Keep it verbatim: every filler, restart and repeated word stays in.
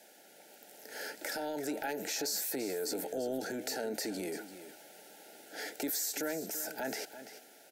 Calm the anxious fears of all who turn to you. Give strength and